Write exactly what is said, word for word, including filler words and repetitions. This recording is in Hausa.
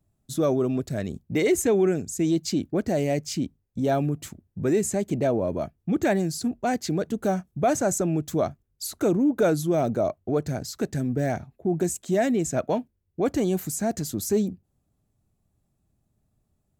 zuwa wurin mutane. Da ya isa wurin sai ya ce wata ya ce ya mutu ba zai sake dawowa ba. Mutanen sun ɓaci matuka ba sa son mutuwa. Suka ruga zuwa ga wata suka tambaya ko gaskiya ne saƙon. Watan ya fusata sosai